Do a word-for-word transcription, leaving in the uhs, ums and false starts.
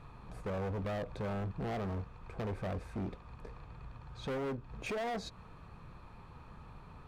throw of about, uh, I don't know, twenty-five feet. So we're just